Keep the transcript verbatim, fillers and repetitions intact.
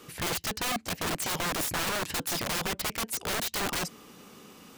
befürchtete, die Finanzierung des neunundvierzig Euro Tickets und den Aus